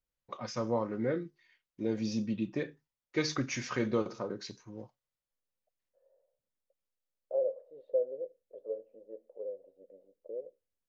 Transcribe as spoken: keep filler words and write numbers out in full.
à savoir le même, l'invisibilité, qu'est-ce que tu ferais d'autre avec ce pouvoir? Alors, si jamais je dois utiliser pour l'invisibilité,